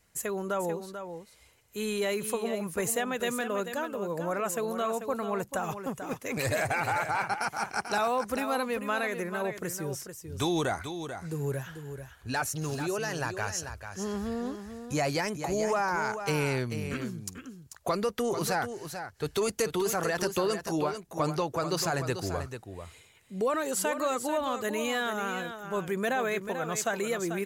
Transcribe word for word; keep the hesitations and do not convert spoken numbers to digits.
segunda voz. Segunda voz. Y ahí y fue como ahí empecé fue como a meterme en los cantos, porque como era la segunda voz, pues no molestaba. molestaba. La voz prima era mi hermana, que tenía una voz preciosa. Dura. Dura. Dura. Dura. Las Nubiola en la casa. Uh-huh. Y allá en y Cuba, allá en Cuba eh, eh, ¿cuándo tú, o sea, tú, o sea, tú estuviste, tú, tú desarrollaste tú todo en Cuba? ¿Cuándo, cuándo sales de Cuba? Bueno, yo salgo bueno, de Cuba cuando tenía, tenía, por primera por vez, porque no salía a vivir